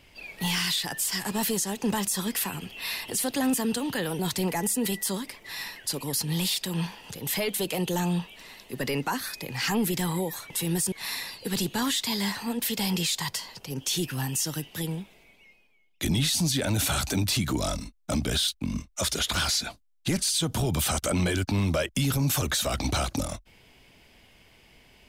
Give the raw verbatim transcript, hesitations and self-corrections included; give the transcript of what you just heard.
Ja, Schatz, aber wir sollten bald zurückfahren. Es wird langsam dunkel und noch den ganzen Weg zurück. Zur großen Lichtung, den Feldweg entlang, über den Bach, den Hang wieder hoch. Wir müssen über die Baustelle und wieder in die Stadt den Tiguan zurückbringen. Genießen Sie eine Fahrt im Tiguan. Am besten auf der Straße. Jetzt zur Probefahrt anmelden bei Ihrem Volkswagen-Partner.